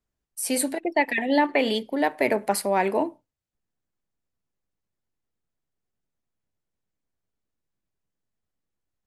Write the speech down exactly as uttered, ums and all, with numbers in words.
Sí supe que sacaron la película, pero pasó algo.